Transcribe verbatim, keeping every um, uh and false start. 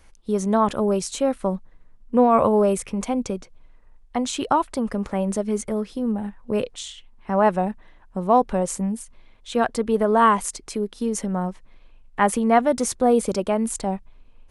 He is not always cheerful, nor always contented, and she often complains of his ill humor, which, however, of all persons, she ought to be the last to accuse him of, as he never displays it against her,